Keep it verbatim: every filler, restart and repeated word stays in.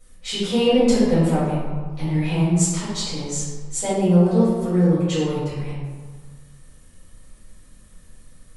She came and took them from him, and her hands touched his, sending a little thrill of joy through him.